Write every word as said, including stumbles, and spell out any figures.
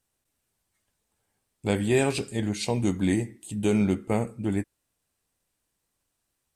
La Vierge est le champ de blé qui donne le pain de l'éternel.